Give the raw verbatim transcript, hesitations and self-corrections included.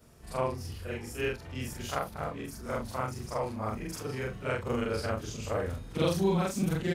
tausend sich registriert, die es geschafft haben, insgesamt zwanzigtausend Mal interessiert. Vielleicht können wir das ja ein bisschen steigern. Klaus, wo hast du einen Verkehr?